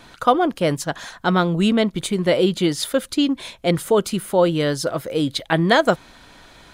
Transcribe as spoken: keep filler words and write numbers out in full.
common cancer among women between the ages fifteen and forty-four years of age. Another